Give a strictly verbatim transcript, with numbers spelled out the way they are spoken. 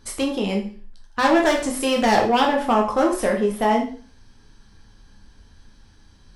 Thinking, "I would like to see that waterfall closer," he said.